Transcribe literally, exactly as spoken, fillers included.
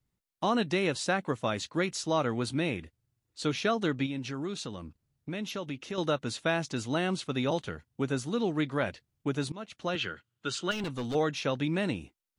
On a day of sacrifice great slaughter was made. So shall there be in Jerusalem. Men shall be killed up as fast as lambs for the altar, with as little regret, with as much pleasure. The slain of the Lord shall be many.